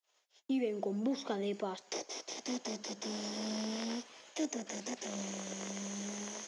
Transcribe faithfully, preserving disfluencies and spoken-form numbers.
y vengo en busca de paz.